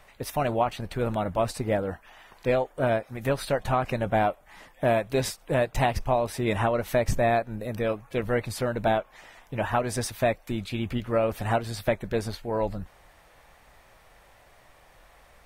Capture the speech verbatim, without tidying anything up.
It's funny watching the two of them on a bus together. They'll uh, I mean, they'll start talking about uh, this uh, tax policy and how it affects that, and, and they'll they're very concerned about, you know, how does this affect the G D P growth and how does this affect the business world. And